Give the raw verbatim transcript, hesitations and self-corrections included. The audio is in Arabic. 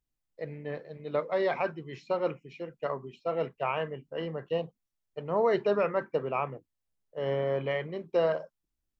ان ان لو اي حد بيشتغل في شركه او بيشتغل كعامل في اي مكان، ان هو يتابع مكتب العمل. آه، لان انت